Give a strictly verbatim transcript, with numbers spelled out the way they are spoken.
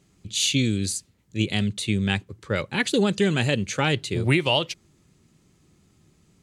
choose the M two MacBook Pro. I actually went through in my head and tried to. We've all